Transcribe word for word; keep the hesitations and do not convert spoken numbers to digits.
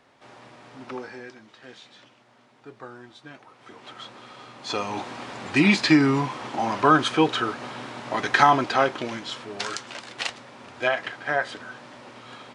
go ahead and test the Burns network filters. So these two on a Burns filter are the common tie points for that capacitor.